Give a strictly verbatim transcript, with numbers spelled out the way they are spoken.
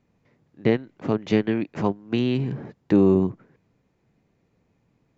then from January from May to